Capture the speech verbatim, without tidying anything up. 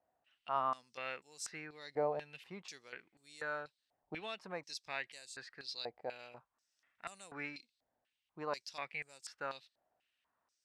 Um, but we'll see where I go in the future. But we uh we wanted to make this podcast just because like uh I don't know we we like talking about stuff